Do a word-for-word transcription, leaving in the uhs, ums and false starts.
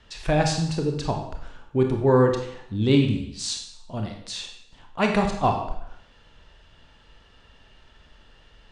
fastened to the top with the word ladies on it. I got up.